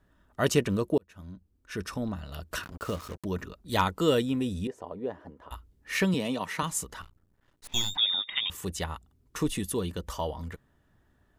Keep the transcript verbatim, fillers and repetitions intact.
而且整个过程是充满了坎坷和波折。雅各因为以扫怨恨他，声言要杀死他，附家出去做一个逃亡者。